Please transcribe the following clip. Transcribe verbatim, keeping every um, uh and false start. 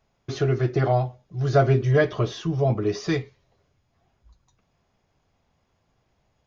Monsieur le vétéran, vous avez dû être souvent blessé.